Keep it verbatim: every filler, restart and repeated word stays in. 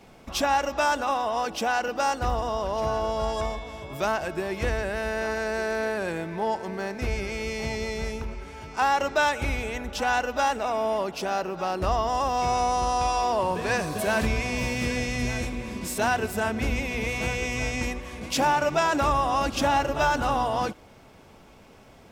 کربلا کربلا وعده مؤمنین، اربعین کربلا کربلا بهترین سرزمین، کربلا کربلا